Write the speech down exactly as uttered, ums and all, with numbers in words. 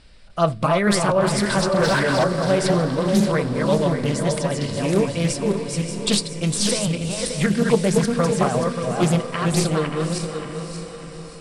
of buyers, sellers, customers in your marketplace who are looking for a miracle business like you is just insane. Your Google Business Profile is an absolute